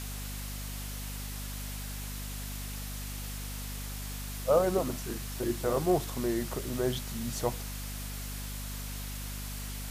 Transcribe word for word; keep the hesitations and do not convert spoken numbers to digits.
Ah ouais, non, mais c'est- ça a été un monstre, mais quand- imagine, ils sortent